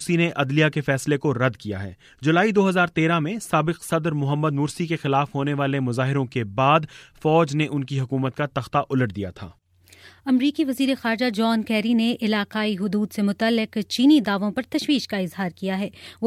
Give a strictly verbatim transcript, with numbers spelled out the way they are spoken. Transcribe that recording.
मुर्सी ने अदलिया के फैसले को रद्द किया है। जुलाई दो हज़ार तेरह में साबिक सदर मोहम्मद मुर्सी के खिलाफ होने वाले मुजाहिरों के बाद फौज ने उनकी हुकूमत का तख्ता उलट दिया था। अमरीकी वज़ीर ख़ारजा जॉन कैरी ने इलाकाई हुदूद से मुतल्लिक़ चीनी दावों पर तशवीश का इजहार किया है।